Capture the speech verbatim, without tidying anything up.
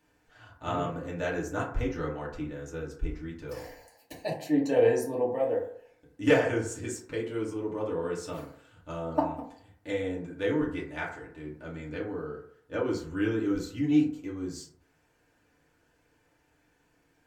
Um, and that is not Pedro Martinez, that is Pedrito. Pedrito, his little brother. Yeah, his, his Pedro's little brother or his son. Um, and they were getting after it, dude. I mean, they were, that was really, it was unique. It was,